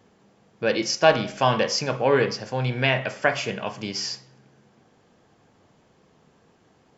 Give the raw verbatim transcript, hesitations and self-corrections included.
but its study found that Singaporeans have only met a fraction of this